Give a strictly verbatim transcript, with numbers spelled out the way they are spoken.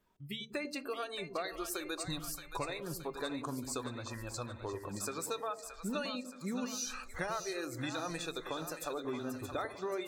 Witajcie kochani bardzo serdecznie w kolejnym spotkaniu komiksowym na ziemniaczanym polu komisarza Seba. No i już prawie zbliżamy się do końca całego eventu Dark Droid.